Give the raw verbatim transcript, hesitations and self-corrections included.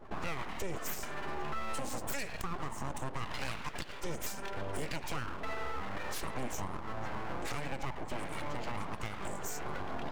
This 就是最大的河图的两个地址，一个叫小蜜蜂，还有一个叫不叫两个叫两个地址。